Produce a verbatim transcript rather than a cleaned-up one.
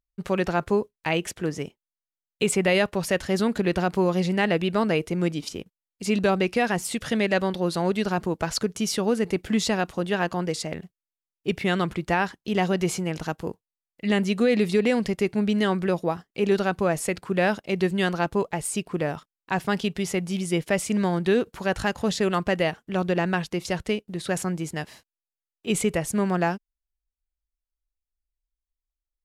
pour le drapeau a explosé. Et c'est d'ailleurs pour cette raison que le drapeau original à huit bandes a été modifié. Gilbert Baker a supprimé la bande rose en haut du drapeau parce que le tissu rose était plus cher à produire à grande échelle. Et puis un an plus tard, il a redessiné le drapeau. L'indigo et le violet ont été combinés en bleu roi, et le drapeau à sept couleurs est devenu un drapeau à six couleurs, afin qu'il puisse être divisé facilement en deux pour être accroché au lampadaire lors de la marche des fiertés de soixante-dix-neuf. Et c'est à ce moment-là